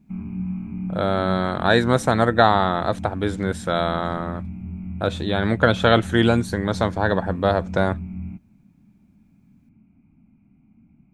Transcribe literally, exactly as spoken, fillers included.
آه عايز مثلا ارجع افتح بيزنس. آه أش... يعني ممكن اشتغل فريلانسنج مثلا في حاجة بحبها بتاع.